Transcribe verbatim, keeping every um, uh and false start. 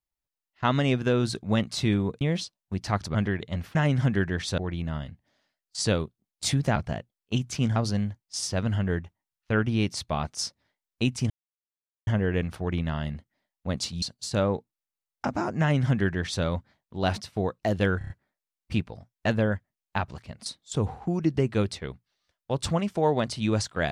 How many of those went to years? We talked about one hundred and nine hundred or so, forty-nine. So two thousand, that eighteen thousand seven hundred thirty-eight spots, one thousand eight hundred forty-nine went to use. So about nine hundred or so left for other people, other applicants. So who did they go to? Well, twenty-four went to U S Grad.